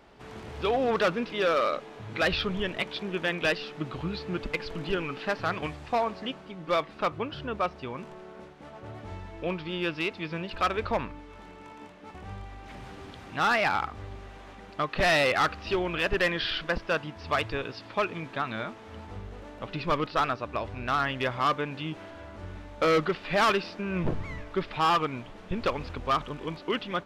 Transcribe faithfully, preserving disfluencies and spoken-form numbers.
So, da sind wir gleich schon hier in Action. Wir werden gleich begrüßt mit explodierenden Fässern und vor uns liegt die verwunschene Bastion. Und wie ihr seht, wir sind nicht gerade willkommen. Naja. Okay, Aktion Rette deine Schwester, die zweite ist voll im Gange. Doch diesmal wird es anders ablaufen. Nein, wir haben die äh, gefährlichsten Gefahren hinter uns gebracht und uns ultimativ